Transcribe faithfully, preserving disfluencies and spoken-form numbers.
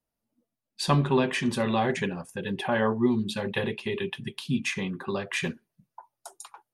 Some collections are large enough that entire rooms are dedicated to the key chain collection.